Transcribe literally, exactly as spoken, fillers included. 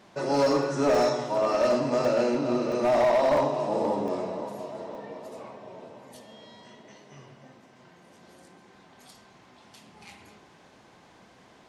وتحمل العقبة